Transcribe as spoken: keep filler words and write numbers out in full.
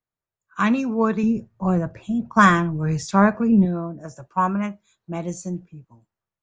Aniwodi or the Paint Clan were historically known as the prominent medicine people.